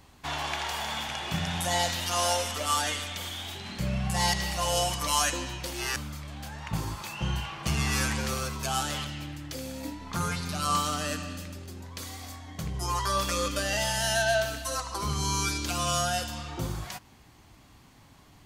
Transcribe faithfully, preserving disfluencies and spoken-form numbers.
That's alright. That's alright. Here tonight. First time. We're the best.